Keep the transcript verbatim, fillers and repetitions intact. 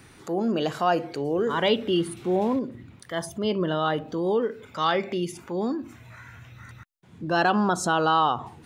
spoon மிளகாய்த்தூள், அரை teaspoon Kashmir மிளகாய்த்தூள், கால் டீஸ்பூன் கரம் மசாலா,